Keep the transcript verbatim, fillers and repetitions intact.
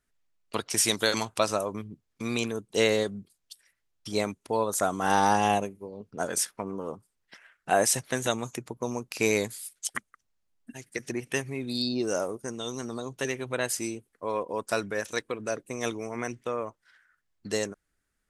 porque siempre hemos pasado minu- eh, tiempos amargos, a veces cuando, a veces pensamos tipo como que, ay, qué triste es mi vida, o que no, no me gustaría que fuera así, o, o tal vez recordar que en algún momento